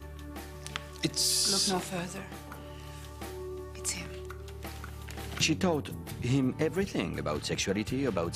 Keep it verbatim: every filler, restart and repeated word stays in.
It's... Look no further. It's him. She taught him everything about sexuality, about